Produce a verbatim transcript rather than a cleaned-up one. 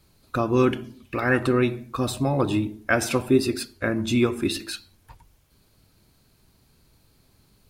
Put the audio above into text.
Covered planetary cosmology, astrophysics and geophysics.